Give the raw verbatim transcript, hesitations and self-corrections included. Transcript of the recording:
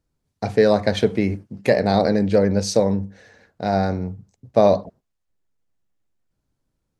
I feel like I should be getting out and enjoying the sun. Um, but